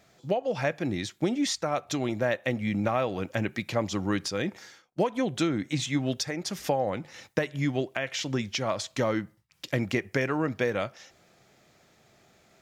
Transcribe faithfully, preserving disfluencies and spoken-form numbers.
what will happen is when you start doing that and you nail it and it becomes a routine, what you'll do is you will tend to find that you will actually just go and get better and better